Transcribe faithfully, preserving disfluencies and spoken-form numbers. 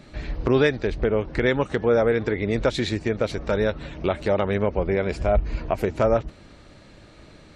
Prudentes, pero creemos que puede haber entre quinientas y seiscientas hectáreas las que ahora mismo podrían estar afectadas.